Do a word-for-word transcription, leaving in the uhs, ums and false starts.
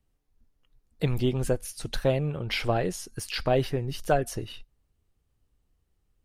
Im Gegensatz zu Tränen und Schweiß ist Speichel nicht salzig.